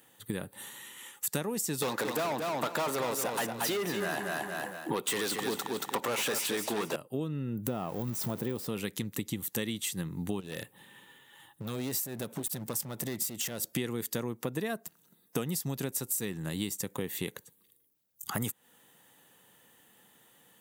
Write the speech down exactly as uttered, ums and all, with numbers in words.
взгляд. Второй сезон, когда он показывался отдельно, вот через год, год по прошествии года, он, да, он смотрелся уже каким-то таким вторичным более. Но если, допустим, посмотреть сейчас первый и второй подряд, то они смотрятся цельно, есть такой эффект. Они